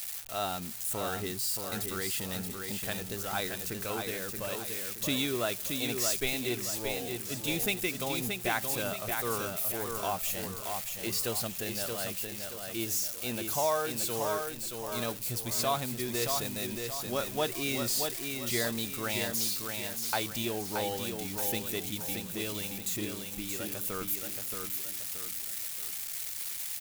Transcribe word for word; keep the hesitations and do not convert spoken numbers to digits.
um, for um, his for inspiration, his and, inspiration and kind of desire and to go there. To but go there, to you, like to you, an expanded, like, expanded role, do you think that going think back that going to back a third, fourth option, option is still something that like is in the cards, or you know, because we saw him do this, and then what what is what is Jeremy Grant's ideal role, and do you think that he'd be willing to be like a third?